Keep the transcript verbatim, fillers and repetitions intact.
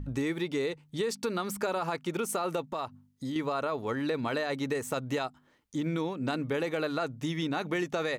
ದೇವ್ರಿಗೆ ಎಷ್ಟ್ ನಮ್ಸ್ಕಾರ ಹಾಕಿದ್ರೂ ಸಾಲ್ದಪ್ಪ, ಈ ವಾರ ಒಳ್ಳೆ ಮಳೆ ಆಗಿದೆ ಸದ್ಯ. ಇನ್ನು ನನ್ ಬೆಳೆಗಳೆಲ್ಲ ದಿವಿನಾಗ್ ಬೆಳಿತವೆ.